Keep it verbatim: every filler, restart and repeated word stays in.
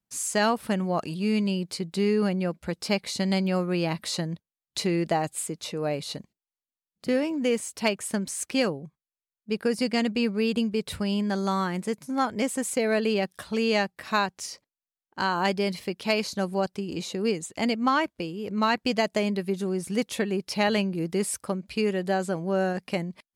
self and what you need to do and your protection and your reaction to that situation. Doing this takes some skill because you're going to be reading between the lines. It's not necessarily a clear-cut uh, identification of what the issue is. And it might be. It might be that the individual is literally telling you this computer doesn't work and